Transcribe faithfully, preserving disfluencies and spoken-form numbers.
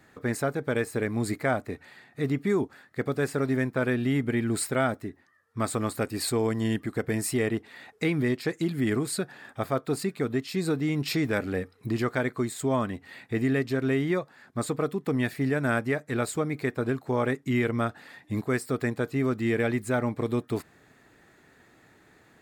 pensate per essere musicate, e di più, che potessero diventare libri illustrati, ma sono stati sogni più che pensieri, e invece il virus ha fatto sì che ho deciso di inciderle, di giocare coi suoni e di leggerle io, ma soprattutto mia figlia Nadia e la sua amichetta del cuore Irma, in questo tentativo di realizzare un prodotto